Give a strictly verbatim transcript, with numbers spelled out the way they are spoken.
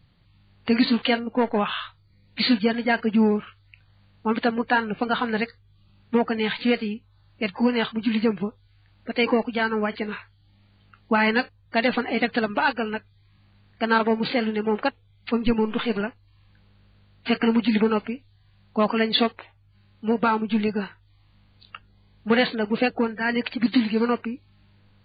te gisul kenn koko wax gisul jenn jàkk juur moom itam mu tànn fa nga xam ne rek moo ko neex ci wet yi wet ku ko neex mu julli jëm fa ba tey kooku jaanam wàcc na waaye nag ka defoon ay tegtalam ba àggal nag gannaaw ba mu seetlu ne moom kat fa mu jëmoon du xibla fekk na mu julli ba noppi kooku lañ sopp mu baa mu julli ga mu des nag bu fekkoon daa nekk ci biir julli gi ba noppi